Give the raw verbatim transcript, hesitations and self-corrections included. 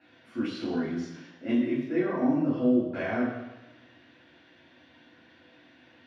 for stories, and if they are on the whole bad,